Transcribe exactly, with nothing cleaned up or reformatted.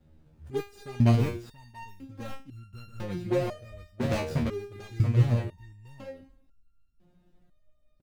with somebody, that you don't know as well, without somebody that you know.